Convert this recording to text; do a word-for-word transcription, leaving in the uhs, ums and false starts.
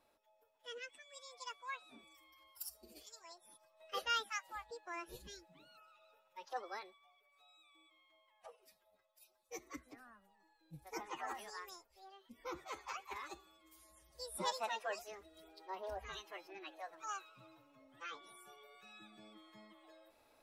Then how come we didn't get a fourth? Anyways, I thought I saw four people, that's the thing. I killed one. No. That's not towards you, huh? Huh? He's he heading, heading towards you. No, he was heading towards you and I killed him. Oh, nice.